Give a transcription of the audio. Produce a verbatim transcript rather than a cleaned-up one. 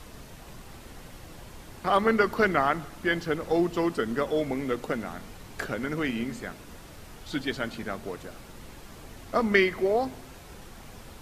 他们的困难变成欧洲整个欧盟的困难，可能会影响世界上其他国家。而美国